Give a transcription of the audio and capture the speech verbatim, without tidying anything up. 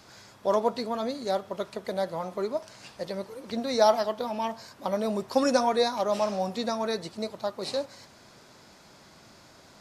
পৰৱৰ্তীখন আমি ইয়াৰ পদক্ষেপ কেনে গ্ৰহণ কৰিব এটা আমি কৰিম কিন্তু ইয়াৰ আগতে আমাৰ মাননীয় মুখ্যমন্ত্ৰী ডাঙৰীয়া আৰু আমাৰ মন্ত্ৰী ডাঙৰীয়া যিখিনি কথা কৈছে